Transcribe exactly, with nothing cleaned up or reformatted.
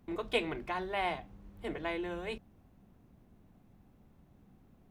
ผมก็เก่งเหมือนกันแหละเห็นเป็นไรเลย